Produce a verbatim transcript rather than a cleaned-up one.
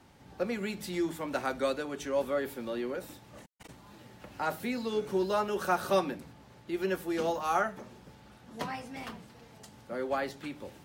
Let me read to you from the Haggadah, which you're all very familiar with. Afilu kulanu chachamim. Even if we all are wise men, very wise people.